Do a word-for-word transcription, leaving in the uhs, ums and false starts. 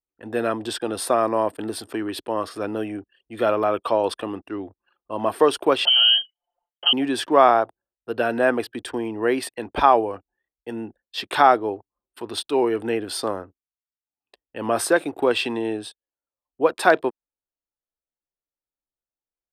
and then I'm just going to sign off and listen for your response because I know you, you got a lot of calls coming through. Uh, my first question, can you describe the dynamics between race and power in Chicago for the story of Native Son? And my second question is, what type of